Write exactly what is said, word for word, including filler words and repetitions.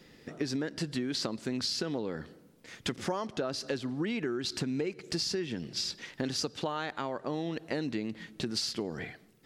is meant to do something similar, to prompt us as readers to make decisions and to supply our own ending to the story.